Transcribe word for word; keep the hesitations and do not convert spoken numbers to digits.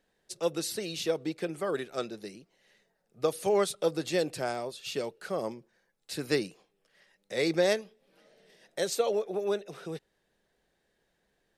of the sea shall be converted unto thee. The force of the Gentiles shall come to thee. Amen. And so when, when